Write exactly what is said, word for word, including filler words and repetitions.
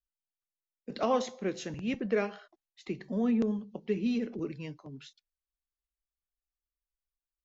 It ôfsprutsen hierbedrach stiet oanjûn op de hieroereinkomst.